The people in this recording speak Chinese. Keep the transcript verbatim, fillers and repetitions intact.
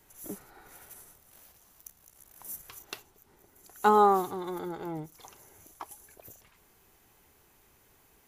嗯嗯嗯嗯嗯。